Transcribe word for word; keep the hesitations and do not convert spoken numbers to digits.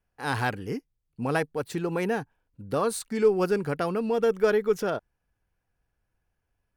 आहारले मलाई पछिल्लो महिना दस किलो वजन घटाउन मद्दत गरेको छ।